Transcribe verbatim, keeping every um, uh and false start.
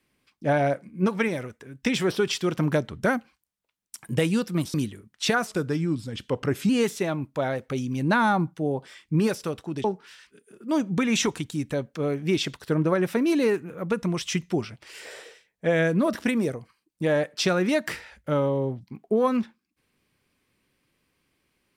ну, к примеру, в тысяча восемьсот четвёртом году, да, дают фамилию. Часто дают, значит, по профессиям, по, по именам, по месту, откуда... Ну, были еще какие-то вещи, по которым давали фамилии, об этом, может, чуть позже. Ну, вот, к примеру, человек, он